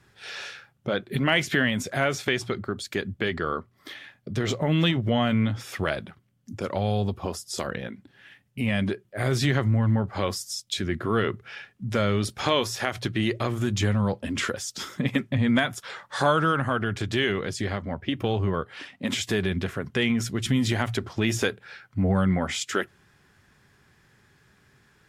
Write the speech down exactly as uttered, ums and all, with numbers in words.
But in my experience, as Facebook groups get bigger, there's only one thread that all the posts are in. And as you have more and more posts to the group, those posts have to be of the general interest. and, and that's harder and harder to do as you have more people who are interested in different things, which means you have to police it more and more strictly.